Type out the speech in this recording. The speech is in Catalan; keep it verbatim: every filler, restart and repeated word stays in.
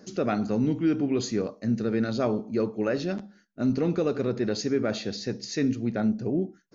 Just abans del nucli de població, entre Benasau i Alcoleja, entronca la carretera C V set-cents vuitanta-u